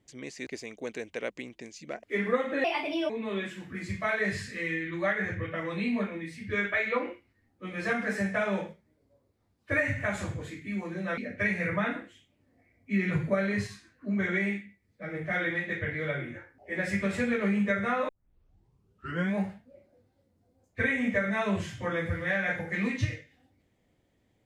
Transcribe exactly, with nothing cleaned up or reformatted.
meses que se encuentra en terapia intensiva. El brote ha tenido uno de sus principales eh, lugares de protagonismo en el municipio de Pailón, donde se han presentado tres casos positivos de una vida, tres hermanos, y de los cuales un bebé lamentablemente perdió la vida. En la situación de los internados, vemos tres internados por la enfermedad de la coqueluche,